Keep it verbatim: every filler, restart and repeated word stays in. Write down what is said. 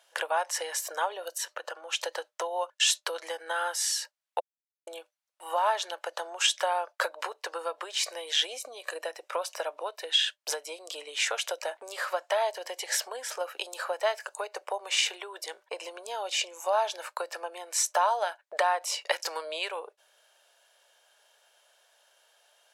открываться и останавливаться, потому что это то, что для нас очень важно, потому что как будто бы в обычной жизни, когда ты просто работаешь за деньги или еще что-то, не хватает вот этих смыслов и не хватает какой-то помощи людям. И для меня очень важно в какой-то момент стало дать этому миру